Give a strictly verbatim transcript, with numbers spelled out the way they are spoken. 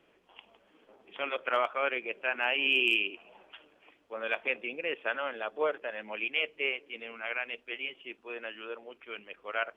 Son los trabajadores que están ahí cuando la gente ingresa, ¿no? En la puerta, en el molinete, tienen una gran experiencia y pueden ayudar mucho en mejorar